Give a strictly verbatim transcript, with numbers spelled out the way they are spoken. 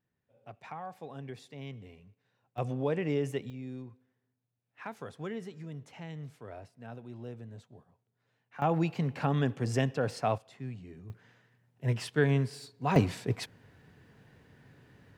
a powerful understanding of what it is that you have for us, what it is that you intend for us now that we live in this world, how we can come and present ourselves to you and experience life.